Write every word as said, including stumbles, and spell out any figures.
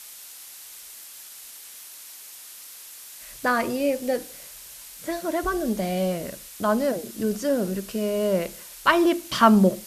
나 이, 근데 생각을 해봤는데 나는 요즘 이렇게 빨리 밥 먹고